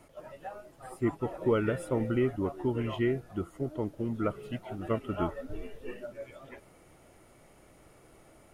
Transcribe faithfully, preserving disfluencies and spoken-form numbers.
C'est pourquoi l'Assemblée doit corriger de fond en comble l'article vingt-deux.